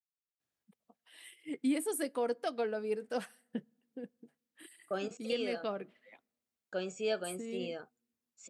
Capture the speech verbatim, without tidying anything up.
Y eso se cortó con lo virtual. Y es Coincido. mejor, creo. Coincido, Sí. coincido.